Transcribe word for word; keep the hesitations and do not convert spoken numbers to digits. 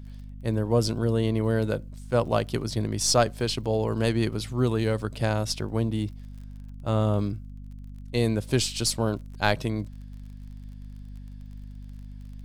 and there wasn't really anywhere that felt like it was going to be sight fishable, or maybe it was really overcast or windy, um, and the fish just weren't acting